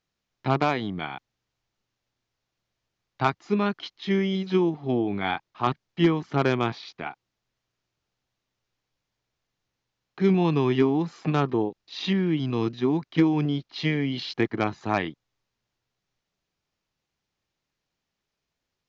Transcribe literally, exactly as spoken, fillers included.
ただいま。竜巻注意情報が発表されました。雲の様子など周囲の状況に注意してください。